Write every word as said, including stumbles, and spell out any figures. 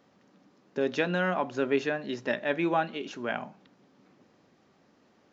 The general observation is that everyone aged well.